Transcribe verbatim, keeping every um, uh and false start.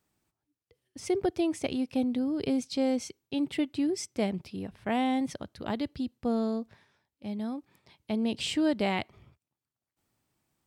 simple things that you can do is just introduce them to your friends or to other people, you know, and make sure that